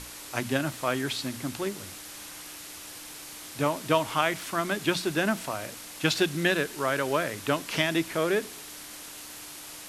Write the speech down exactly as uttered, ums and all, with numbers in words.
identify your sin completely. Don't, don't hide from it. Just identify it. Just admit it right away. Don't candy coat it.